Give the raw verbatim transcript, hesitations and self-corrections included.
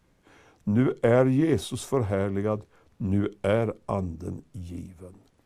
Nu är Jesus förhärligad, nu är anden given.